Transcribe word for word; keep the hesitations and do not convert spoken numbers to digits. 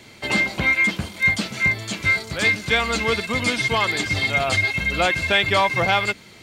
Ladies and gentlemen, we're the Boogaloo Swamis, and uh, we'd like to thank you all for having us.